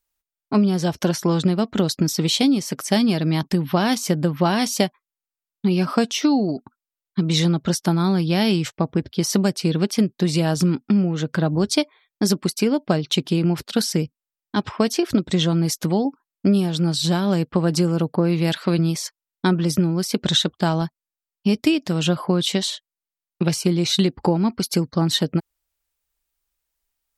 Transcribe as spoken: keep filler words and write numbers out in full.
«У меня завтра сложный вопрос на совещании с акционерами, а ты Вася, да Вася...» «Но я хочу...» — обиженно простонала я и в попытке саботировать энтузиазм мужа к работе запустила пальчики ему в трусы. Обхватив напряженный ствол, нежно сжала и поводила рукой вверх-вниз. Облизнулась и прошептала: «И ты тоже хочешь». Василий шлепком опустил планшет на